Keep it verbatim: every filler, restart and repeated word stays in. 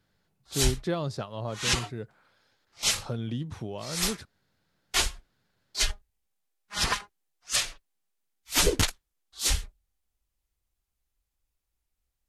就这样想的话，真的是很离谱啊！你